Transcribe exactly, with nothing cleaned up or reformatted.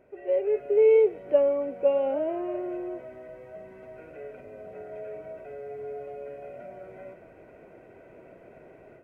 Baby, please don't go.